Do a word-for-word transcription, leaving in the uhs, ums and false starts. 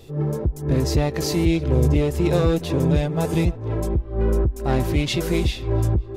Pese a que siglo dieciocho en Madrid hay fish y fish,